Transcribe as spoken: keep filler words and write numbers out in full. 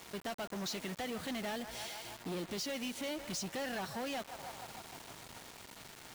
etapa como secretario general, y el P S O E dice que si cae Rajoy